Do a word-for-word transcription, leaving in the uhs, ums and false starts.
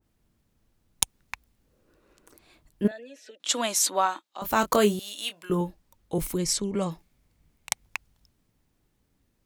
Naniso chuensoa ovakoyi iblo ofuesulo.